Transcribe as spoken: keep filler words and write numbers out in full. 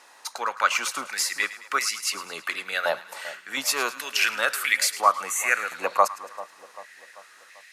скоро почувствуют на себе позитивные перемены. Ведь тот же Netflix, платный сервер для просмотра